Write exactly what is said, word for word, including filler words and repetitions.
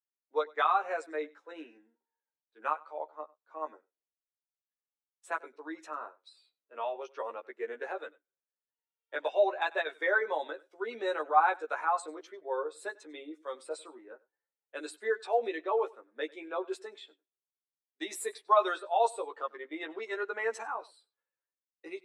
What God has made clean, do not call com- common. This happened three times, and all was drawn up again into heaven. And behold, at that very moment, three men arrived at the house in which we were, sent to me from Caesarea, and the Spirit told me to go with them, making no distinction. These six brothers also accompanied me, and we entered the man's house. And he